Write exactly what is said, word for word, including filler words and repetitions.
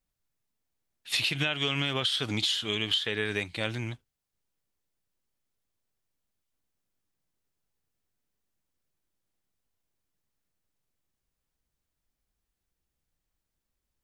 Fikirler görmeye başladım. Hiç öyle bir şeylere denk geldin mi?